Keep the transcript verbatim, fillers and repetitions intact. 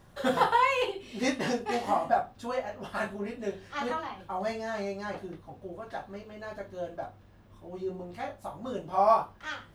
นิดนึงกูขอแบบช่วยแอดวานซ์กูนิดนึงเอาง่ายง่ายง่ายคือของกูก็จัดไม่ไม่น่าจะเกินแบบกูยืมมึงแค่สองหมื่นพอ